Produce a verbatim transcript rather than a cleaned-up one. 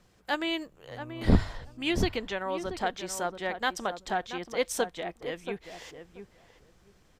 I mean, I mean, music in general is a touchy subject. Not so much touchy; it's it's subjective. You